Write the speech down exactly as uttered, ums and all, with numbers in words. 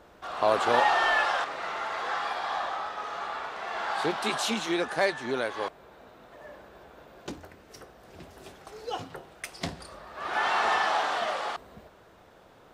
好球！是第七局的开局来说。